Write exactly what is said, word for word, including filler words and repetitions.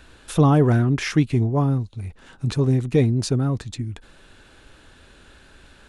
fly round shrieking wildly until they have gained some altitude.